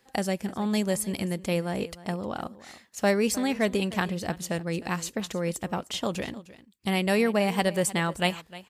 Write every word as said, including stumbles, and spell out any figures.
as I can only listen in the daylight, lol. So I recently heard the Encounters episode where you asked for stories about children. And I know you're way ahead of this now, but I